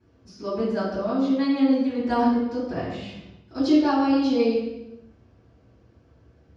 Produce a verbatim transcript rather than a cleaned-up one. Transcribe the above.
zlobit za to, že na ně lidi vytáhli totéž. Očekávají, že jejich